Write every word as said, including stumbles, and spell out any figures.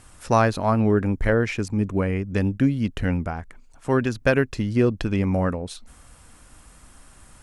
flies onward and perishes midway, then do ye turn back, for it is better to yield to the immortals.